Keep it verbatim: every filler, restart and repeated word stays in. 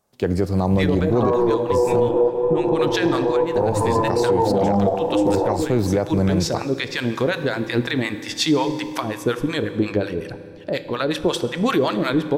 где-то на многие годы просто закосой взгляд, закосой взгляд на мента. Ecco, la risposta di Burioni è una risposta